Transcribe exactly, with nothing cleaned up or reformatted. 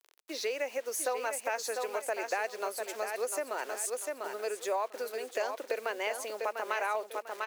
Ligeira redução nas taxas de mortalidade nas últimas duas semanas. O número de óbitos, no entanto, permanece em um patamar alto.